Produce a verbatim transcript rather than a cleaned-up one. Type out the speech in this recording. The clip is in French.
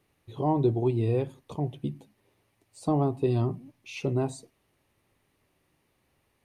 Grande Bruyère, trente-huit, cent vingt et un Chonnas